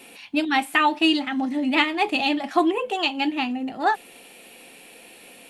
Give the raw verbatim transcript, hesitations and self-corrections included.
Nhưng mà sau khi làm một thời gian á thì em lại không thích cái ngành ngân hàng này nữa.